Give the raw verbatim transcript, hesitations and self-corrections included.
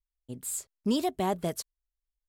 Need a bed that's